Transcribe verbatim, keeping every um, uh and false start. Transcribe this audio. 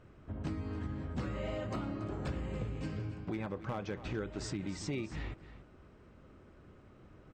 We have a project here at the C D C